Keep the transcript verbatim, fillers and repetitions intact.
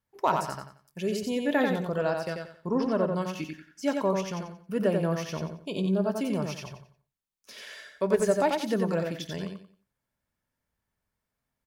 Płaca, że istnieje wyraźna korelacja różnorodności z jakością, wydajnością i innowacyjnością. Wobec zapaści demograficznej